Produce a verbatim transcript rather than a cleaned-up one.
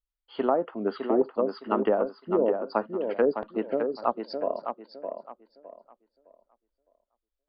Die Leitung des Klosters nahm der als Prior bezeichnete Stellvertreter des Abts wahr.